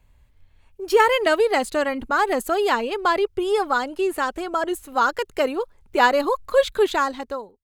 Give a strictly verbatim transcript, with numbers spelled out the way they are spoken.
જ્યારે નવી રેસ્ટોરન્ટમાં રસોઈયાએ મારી પ્રિય વાનગી સાથે મારું સ્વાગત કર્યું ત્યારે હું ખુશખુશાલ હતો.